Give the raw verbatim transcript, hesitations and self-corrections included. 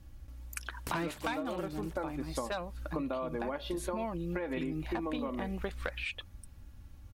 I finally went by myself and came back this morning feeling happy and refreshed.